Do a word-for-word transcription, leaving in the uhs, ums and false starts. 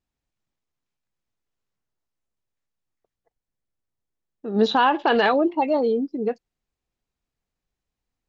مش عارفة، أنا أول حاجة يمكن جت